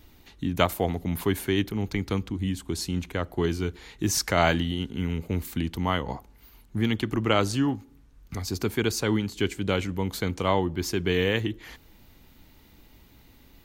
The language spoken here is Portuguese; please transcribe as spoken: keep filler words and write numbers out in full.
E da forma como foi feito, não tem tanto risco assim de que a coisa escale em um conflito maior. Vindo aqui para o Brasil, na sexta-feira saiu o índice de atividade do Banco Central, o I B C B R.